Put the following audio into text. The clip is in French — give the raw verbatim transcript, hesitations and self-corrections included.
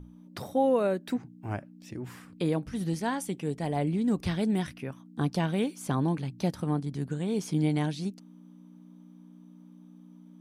trop euh, tout. Ouais, c'est ouf. Et en plus de ça, c'est que t'as la Lune au carré de Mercure. Un carré, c'est un angle à quatre-vingt-dix degrés et c'est une énergie